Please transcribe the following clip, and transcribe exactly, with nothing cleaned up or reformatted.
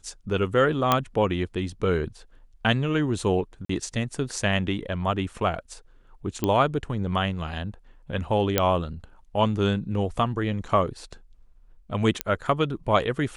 that a very large body of these birds annually resort to the extensive sandy and muddy flats which lie between the mainland and Holy Island on the Northumbrian coast, and which are covered by every